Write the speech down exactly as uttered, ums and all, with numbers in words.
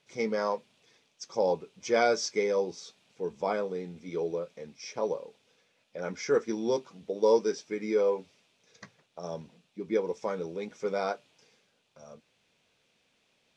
came out. It's called Jazz Scales for Violin, Viola, and Cello. And I'm sure if you look below this video, um, you'll be able to find a link for that. Uh,